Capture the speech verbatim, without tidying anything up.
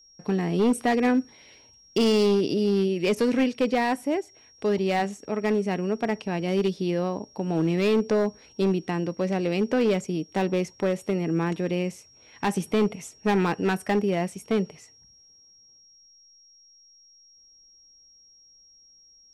con la de Instagram. Y, y estos reels que ya haces, podrías organizar uno para que vaya dirigido como a un evento, invitando pues al evento, y así tal vez puedes tener mayores asistentes, o sea, más, más cantidad de asistentes.